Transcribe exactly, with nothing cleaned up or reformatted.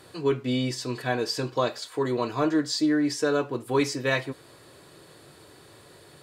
would be some kind of Simplex forty-one hundred series setup with voice evacuation.